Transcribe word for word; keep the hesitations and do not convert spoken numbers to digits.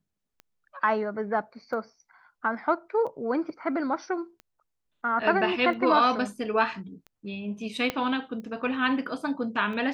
ايوه بالظبط الصوص هنحطه. وانتي بتحبي المشروم؟ أه، اعتقد انك كلتي بحبه اه، مشروم. بس لوحده. يعني انتي شايفة، وانا كنت باكلها عندك اصلا كنت عمالة